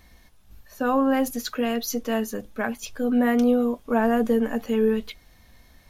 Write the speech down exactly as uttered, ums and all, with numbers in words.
Thorless describes it as a practical manual rather than a theoretical.